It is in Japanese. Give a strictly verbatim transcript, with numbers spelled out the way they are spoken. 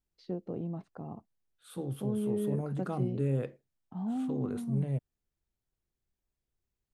習と言いますか、そうそうそう、そういうその時間形。で、あそうですあ、ね、